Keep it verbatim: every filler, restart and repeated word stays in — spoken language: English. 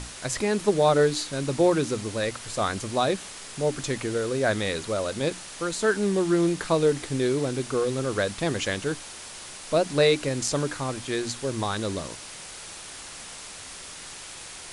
I scanned the waters and the borders of the lake for signs of life, more particularly, I may as well admit, for a certain maroon-colored canoe and a girl in a red tam-o'-shanter, but lake and summer cottages were mine alone.